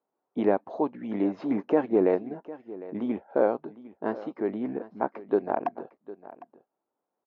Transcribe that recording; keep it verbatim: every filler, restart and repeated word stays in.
Il a produit les îles Kerguelen, l'île Heard ainsi que l'île Macdonald.